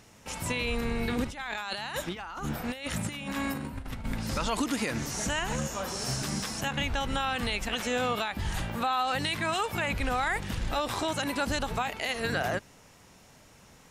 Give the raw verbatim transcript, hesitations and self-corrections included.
negentien... Dan moet je jaar raden, hè? Ja. negentien... Dat is al een goed begin. Zes? Zeg ik dat nou? Nee, ik zeg het heel raar. Wauw, in één keer hoofdrekenen hoor. Oh god, en ik loop de hele dag bij...